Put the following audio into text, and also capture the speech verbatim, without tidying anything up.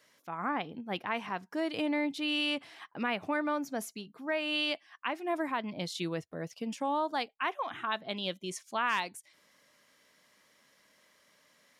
fine. Like I have good energy. My hormones must be great. I've never had an issue with birth control. Like I don't have any of these flags.